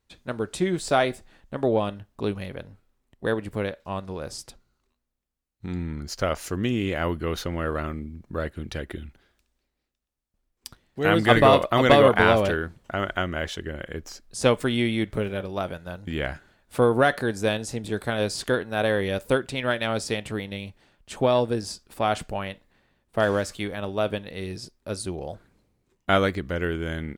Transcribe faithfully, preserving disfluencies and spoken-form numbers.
Number two, Scythe. Number one, Gloomhaven. Where would you put it on the list? Hmm, it's tough. For me, I would go somewhere around Raccoon Tycoon. Where I'm gonna above, go. I'm gonna go after. I'm, I'm actually gonna. It's so for you, you'd put it at eleven then. Yeah. For records, then it seems you're kind of skirting that area. Thirteen right now is Santorini. Twelve is Flashpoint, Fire Rescue, and eleven is Azul. I like it better than